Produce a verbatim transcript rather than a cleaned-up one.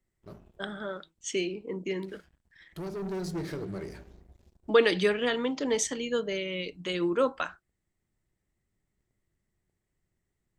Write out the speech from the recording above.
¿no? Ajá, sí, entiendo. ¿Tú a dónde has viajado, María? Bueno, yo realmente no he salido de, de Europa.